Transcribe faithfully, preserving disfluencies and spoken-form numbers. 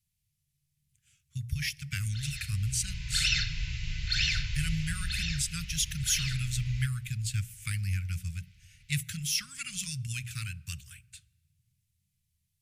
who pushed the bounds of common sense. And Americans, not just conservatives, Americans have finally had enough of it. If conservatives all boycotted Bud Light,